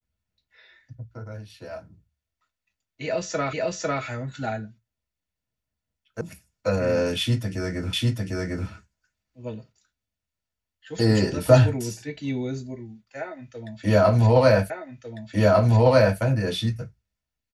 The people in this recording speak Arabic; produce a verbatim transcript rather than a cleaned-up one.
ماشي يعني. ايه اسرع ايه اسرع حيوان في العالم؟ آه شيتا كده كده، شيتا كده كده. غلط. شفت مش إيه، قلت لك اصبر الفهد. وتركي واصبر وبتاع انت ما يا عم فهمتش. هو يا يا عم هو يا فهد يا شيتا.